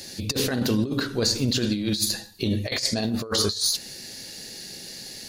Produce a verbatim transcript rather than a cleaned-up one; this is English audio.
different look was introduced in X-Men versus